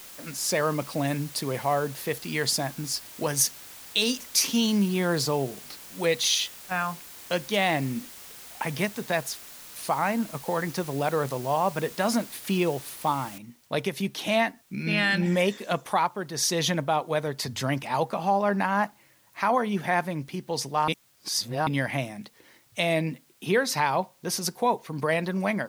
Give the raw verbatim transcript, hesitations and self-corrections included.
Sarah McLin to a hard fifty-year sentence was eighteen years old, which, wow. Again, I get that that's fine according to the letter of the law, but it doesn't feel fine. Like if you can't m- make a proper decision about whether to drink alcohol or not, how are you having people's lives in your hand? And here's how. This is a quote from Brandon Winger.